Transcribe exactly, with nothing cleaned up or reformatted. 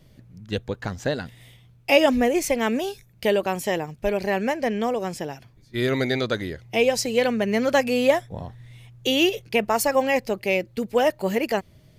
después cancelan. Ellos me dicen a mí que lo cancelan, pero realmente no lo cancelaron. ¿Siguieron vendiendo taquilla? Ellos siguieron vendiendo taquilla. Wow. ¿Y qué pasa con esto? Que tú puedes coger y cancelar.